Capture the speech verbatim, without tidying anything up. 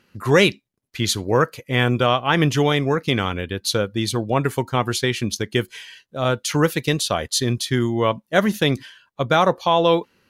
great piece of work, and uh, I'm enjoying working on it. It's uh, these are wonderful conversations that give uh, terrific insights into uh, everything about Apollo,